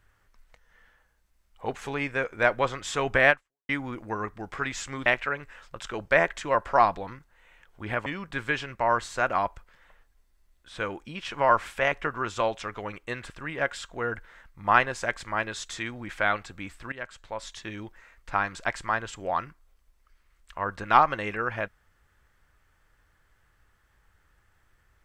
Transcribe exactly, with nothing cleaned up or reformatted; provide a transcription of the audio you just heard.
Hopefully the, that wasn't so bad for you. We're, we're pretty smooth factoring. Let's go back to our problem. We have a new division bar set up. So each of our factored results are going into three x squared minus x minus two. We found to be three x plus two times x minus one. Our denominator had